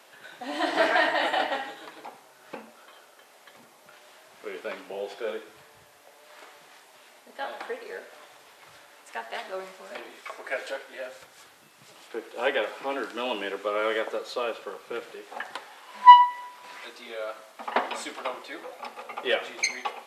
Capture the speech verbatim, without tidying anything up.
What do you think, ball steady? It got prettier. It's got that going for it. What kind of chuck do you have? fifty. I got a hundred millimeter, but I got that size for a fifty. Is the uh, Supernova two? Yeah. G three.